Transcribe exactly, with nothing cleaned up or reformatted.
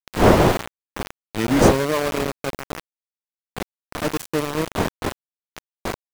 Jadi saya